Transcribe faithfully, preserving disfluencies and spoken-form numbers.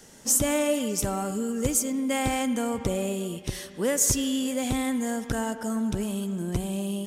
Says all who listen and obey will see the hand of God come bring rain.